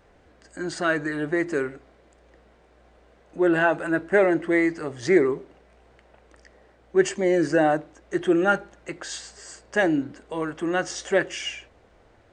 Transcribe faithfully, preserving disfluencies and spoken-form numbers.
inside the elevator will have an apparent weight of zero, which means that it will not extend or it will not stretch